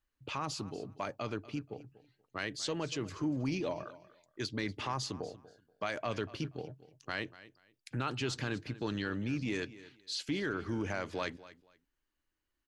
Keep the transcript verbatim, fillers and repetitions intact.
possible by other people, right? So much of who we are is made possible by other people, right? Not just kind of people in your immediate sphere who have like